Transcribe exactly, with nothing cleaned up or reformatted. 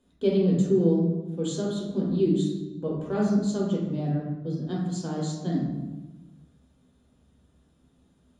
getting a tool for subsequent use, but present subject matter was the emphasized thing.